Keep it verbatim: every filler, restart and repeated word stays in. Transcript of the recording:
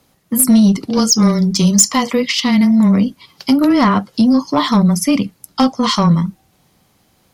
Smith was born James Patrick Shannon Murray and grew up in Oklahoma City, Oklahoma.